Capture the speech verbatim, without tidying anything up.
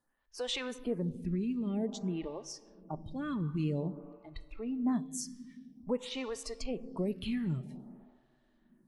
So she was given three large needles, a plow wheel, and three nuts, which she was to take great care of.